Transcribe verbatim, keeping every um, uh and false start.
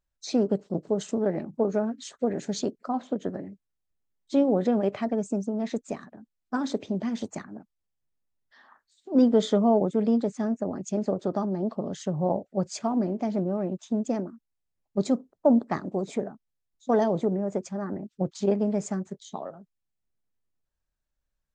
是一个读过书的人，或者说或者说是一个高素质的人。至于我认为他这个信息应该是假的，当时评判是假的。那个时候我就拎着箱子往前走，走到门口的时候，我敲门，但是没有人听见嘛，我就更不敢过去了。后来我就没有再敲大门，我直接拎着箱子跑了。